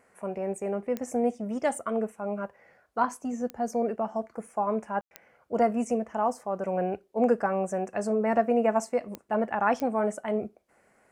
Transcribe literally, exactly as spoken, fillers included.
von denen sehen. Und wir wissen nicht, wie das angefangen hat, was diese Person überhaupt geformt hat oder wie sie mit Herausforderungen umgegangen sind. Also mehr oder weniger, was wir damit erreichen wollen, ist ein